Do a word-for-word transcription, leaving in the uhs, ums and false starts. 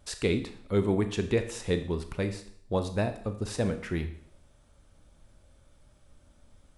skate over which a death's head was placed was that of the cemetery.